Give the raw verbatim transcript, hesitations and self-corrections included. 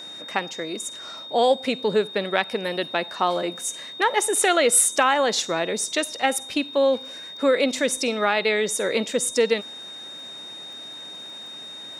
countries, all people who've been recommended by colleagues, not necessarily as stylish writers, just as people who are interesting writers or interested in